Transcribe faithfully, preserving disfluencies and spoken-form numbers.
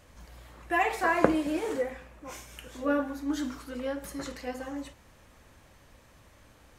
Père, ça aide les rides. Ouais, moi, moi j'ai beaucoup de rides, tu sais, j'ai treize ans. Mais je...